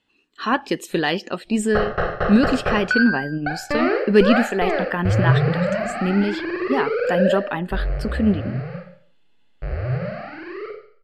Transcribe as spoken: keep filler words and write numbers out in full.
Hart jetzt vielleicht auf diese Möglichkeit hinweisen musste, über die du vielleicht noch gar nicht nachgedacht hast, nämlich, ja, deinen Job einfach zu kündigen.